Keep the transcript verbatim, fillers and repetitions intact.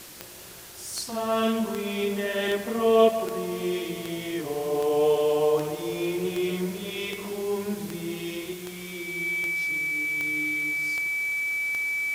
Sanguine proprio inimicum vicis.